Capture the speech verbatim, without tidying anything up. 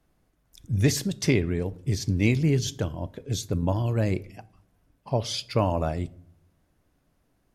This material is nearly as dark as the Mare Australe.